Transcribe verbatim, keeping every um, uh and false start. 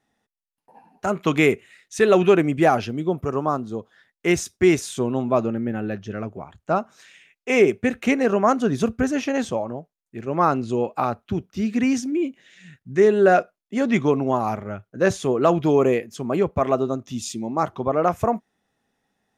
Tanto che se l'autore mi piace, mi compro il romanzo e spesso non vado nemmeno a leggere la quarta, e perché nel romanzo di sorprese ce ne sono. Il romanzo ha tutti i crismi del, io dico noir, adesso l'autore, insomma io ho parlato tantissimo, Marco parlerà fra un